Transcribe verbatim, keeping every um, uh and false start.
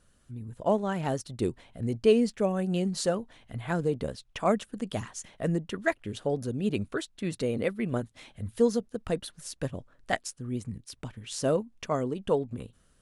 I mean, with all I has to do, and the days drawing in so, and how they does charge for the gas, and the directors holds a meeting first Tuesday in every month, and fills up the pipes with spittle. That's the reason it sputters so, Charlie told me.